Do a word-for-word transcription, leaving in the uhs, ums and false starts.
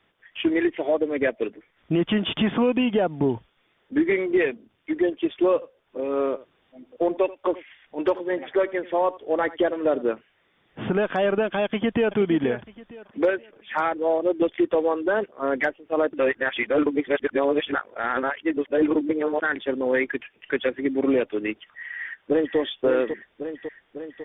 Shu militsiya xodimi gapirdi. Nechinchi chislo degan bu? Bugungi, bugun chislo o'n to'qqiz, o'n to'qqizinchi chislo kun soat o'n ikki yarimlarda. Sizlar qayerdan qayerga ketayotdinglar? Biz Shahardori Do'stlik tomonidan Gasinsalayda yashaydi. Anashki do'stlar guruhining yomon Alisher Navoiy ko'chasiga burilyotdik. Birinchi to'sdi, birinchi birinchi